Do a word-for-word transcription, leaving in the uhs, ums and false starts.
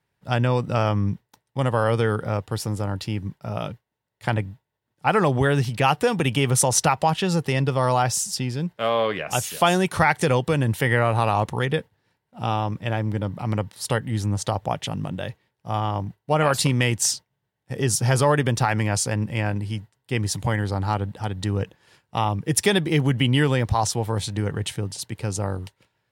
I know um, one of our other uh, persons on our team uh, kind of, I don't know where he got them, but he gave us all stopwatches at the end of our last season. Oh, yes. I yes. finally cracked it open and figured out how to operate it. Um, and I'm going to I'm going to start using the stopwatch on Monday. Um, one awesome. of our teammates is has already been timing us, and and he gave me some pointers on how to how to do it. Um, it's going to be it would be nearly impossible for us to do at Richfield just because our